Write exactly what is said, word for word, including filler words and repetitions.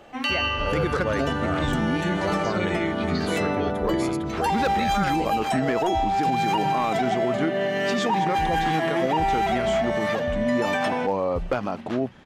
Think of it like Vous appelez toujours à notre numéro au zéro zéro un deux zéro deux six cent dix-neuf trente et un quarante, bien sûr aujourd'hui pour euh, Bamako.